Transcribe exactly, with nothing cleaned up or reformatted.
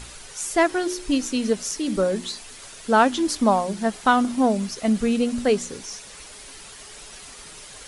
Several species of seabirds, large and small, have found homes and breeding places.